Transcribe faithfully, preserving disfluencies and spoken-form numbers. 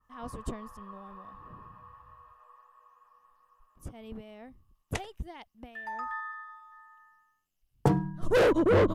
The house returns to normal. Teddy bear. Take that, bear.